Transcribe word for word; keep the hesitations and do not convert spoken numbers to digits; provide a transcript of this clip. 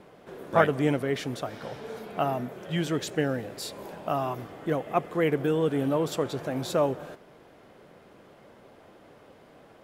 part right. of the innovation cycle. Um, user experience, um, you know, upgradability and those sorts of things. So